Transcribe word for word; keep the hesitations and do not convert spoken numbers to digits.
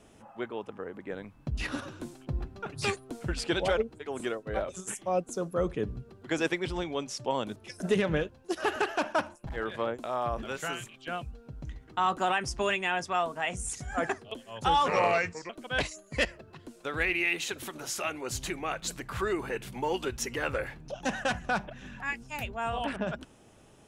wiggle at the very beginning. We're just gonna try Why to wiggle and get our way out. Why is the spawn so broken? Because I think there's only one spawn. God damn it. Terrifying. Oh, I'm this is... jump. Oh god, I'm spawning now as well, guys. oh, oh. The radiation from the sun was too much. The crew had molded together. Okay, well...